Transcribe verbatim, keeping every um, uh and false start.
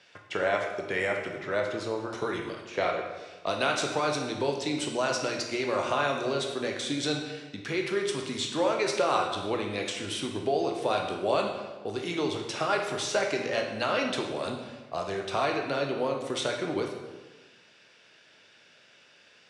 draft the day after the draft is over? Pretty much. Got it. Uh, not surprisingly, both teams from last night's game are high on the list for next season. The Patriots with the strongest odds of winning next year's Super Bowl at five to one, while the Eagles are tied for second at nine to one. Uh, they're tied at nine to one for second with